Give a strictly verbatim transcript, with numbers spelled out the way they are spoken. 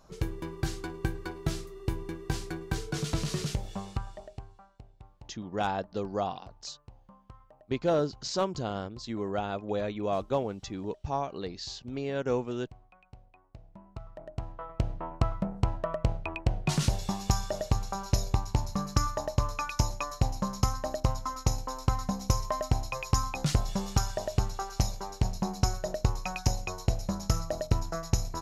To ride the rods. Because sometimes you arrive where you are going to partly smeared over the